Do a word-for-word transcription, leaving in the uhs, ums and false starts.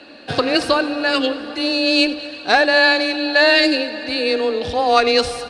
مخلصا له الدين ألا لله الدين الخالص